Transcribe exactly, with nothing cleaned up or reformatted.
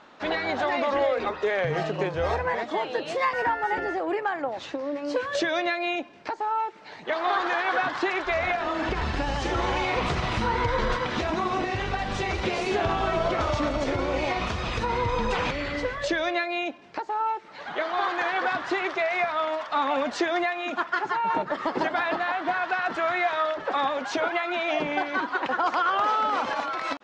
춘향이 정도로 예, 유축되죠. 그러면 그것도 춘향이로 한번 해주세요. 우리말로. 춘향이. 춘향이 다섯 영혼을 바칠게요. 춘향이 영혼을 바칠게요. 춘향이 다섯 영혼을 바칠게요. 어, 춘향이 다섯 제발 날 받아줘요. 어, 춘향이.